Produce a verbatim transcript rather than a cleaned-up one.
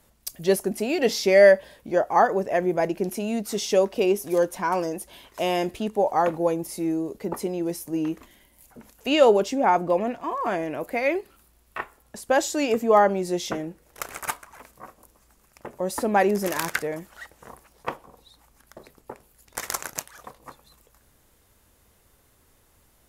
just continue to share your art with everybody, continue to showcase your talents, and people are going to continuously feel what you have going on, okay? Especially if you are a musician or somebody who's an actor.